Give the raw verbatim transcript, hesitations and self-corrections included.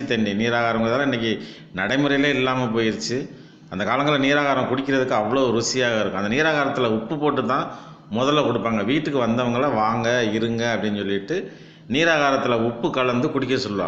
தண்ணி நீராகாரம் இதெல்லாம் இன்றைக்கி நடைமுறையிலே இல்லாமல் போயிடுச்சு. அந்த காலங்களில் நீராகாரம் குடிக்கிறதுக்கு அவ்வளோ ருசியாக இருக்கும். அந்த நீராகாரத்தில் உப்பு போட்டு தான் முதல்ல கொடுப்பாங்க. வீட்டுக்கு வந்தவங்கள வாங்க இருங்க அப்படின்னு சொல்லிட்டு நீராகாரத்தில் உப்பு கலந்து குடிக்க சொல்லுவாங்க.